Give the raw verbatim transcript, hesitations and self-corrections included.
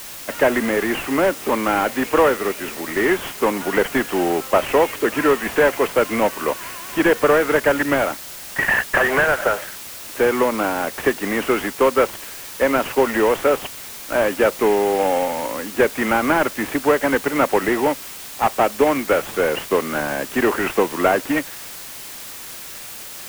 καλημερίσουμε τον Αντιπρόεδρο της Βουλής, τον βουλευτή του Πασόκ, τον κύριο Οδυσσέα Κωνσταντινόπουλο. Κύριε Πρόεδρε, καλημέρα. Καλημέρα σας. Θέλω να ξεκινήσω ζητώντας ένα σχόλιο σας ε, για, το, για την ανάρτηση που έκανε πριν από λίγο, απαντώντας ε, στον ε, κύριο Χριστοδουλάκη,